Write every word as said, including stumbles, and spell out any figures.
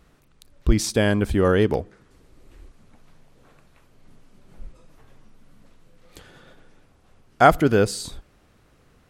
Please stand if you are able. After this,